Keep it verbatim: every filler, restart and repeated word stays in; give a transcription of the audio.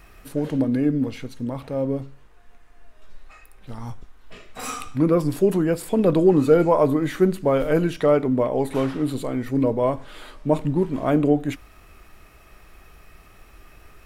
Foto mal nehmen, was ich jetzt gemacht habe. Ja, ne, das ist ein Foto jetzt von der Drohne selber. Also ich finde es bei Helligkeit und bei Ausleuchten ist es eigentlich wunderbar. Macht einen guten Eindruck. Ich